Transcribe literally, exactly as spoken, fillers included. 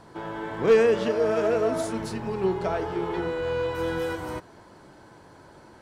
Oui, je soutiens mon caillou.